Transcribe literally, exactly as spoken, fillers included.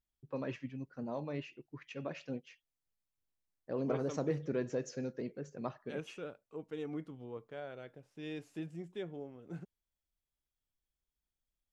upar mais vídeo no canal, mas eu curtia bastante. Eu lembrava essa, dessa abertura de Zetsui no Tempest, é marcante. Essa opening é muito boa, caraca, você desenterrou, mano.